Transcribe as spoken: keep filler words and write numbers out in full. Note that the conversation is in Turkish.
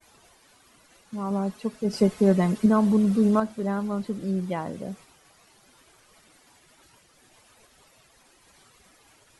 Vallahi çok teşekkür ederim. İnan bunu duymak bile bana çok iyi geldi.